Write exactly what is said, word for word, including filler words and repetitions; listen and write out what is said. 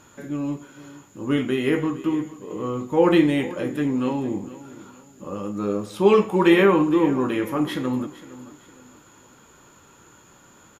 you know, will be able to uh, coordinate, I think, no, uh, the soul கூடயே வந்து உங்களுடைய ஃபங்க்ஷனை வந்து